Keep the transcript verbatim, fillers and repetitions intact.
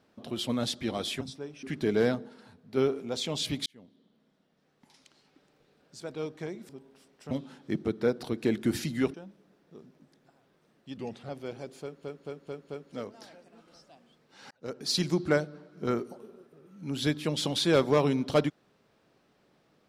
son inspiration tutélaire de la science-fiction. Et peut-être quelques figures. You don't have a headphone? No. Euh, s'il vous plaît, euh, nous étions censés avoir une traduction.